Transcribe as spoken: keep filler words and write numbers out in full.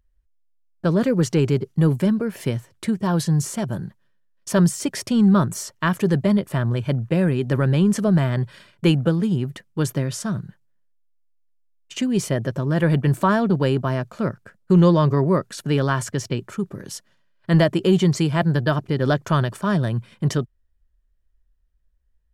The letter was dated November fifth, two thousand seven, some sixteen months after the Bennett family had buried the remains of a man they'd believed was their son. Shuey said that the letter had been filed away by a clerk who no longer works for the Alaska State Troopers, and that the agency hadn't adopted electronic filing until